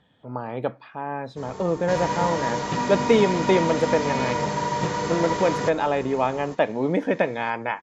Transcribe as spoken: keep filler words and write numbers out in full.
ไม้กับผ้าใช่ไหมเออก็น่าจะเข้านะแล้วธีมธีมมันจะเป็นยังไงมันมันควรจะเป็นอะไรดีวะงานแต่งมุ้ยไม่เคยแต่งงานน่ะ